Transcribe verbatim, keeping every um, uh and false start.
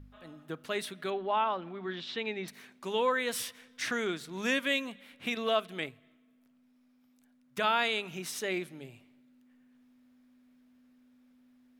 and the place would go wild, and we were just singing these glorious truths. Living, he loved me. Dying, he saved me.